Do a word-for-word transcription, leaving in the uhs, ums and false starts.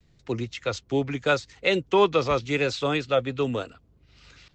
políticas públicas em todas as direções da vida humana.